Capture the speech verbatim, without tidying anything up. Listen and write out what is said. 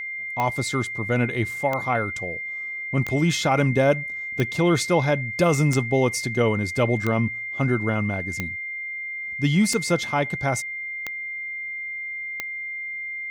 Officers prevented a far higher toll. When police shot him dead, the killer still had dozens of bullets to go in his double-drum hundred-round magazine. The use of such high-capacity